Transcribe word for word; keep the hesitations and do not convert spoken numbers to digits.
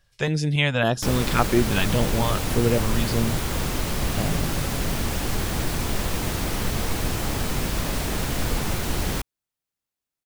things in here that I accidentally copied that I don't want for whatever reason.